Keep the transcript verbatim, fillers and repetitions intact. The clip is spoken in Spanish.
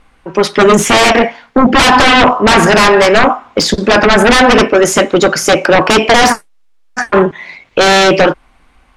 pues puede ser un plato más grande, ¿no? Es un plato más grande que puede ser, pues yo que sé, croquetas, eh, tortillas